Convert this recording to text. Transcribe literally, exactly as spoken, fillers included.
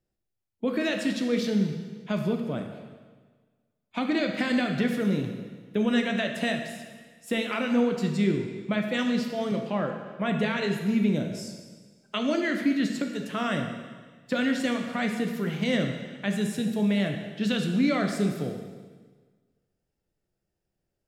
What could that situation have looked like? How could it have panned out differently than when I got that text saying, I don't know what to do. My family's falling apart. My dad is leaving us. I wonder if he just took the time to understand what Christ did for him as a sinful man, just as we are sinful.